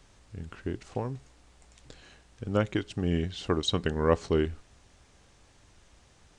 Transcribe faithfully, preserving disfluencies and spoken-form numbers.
and create form. And that gets me sort of something roughly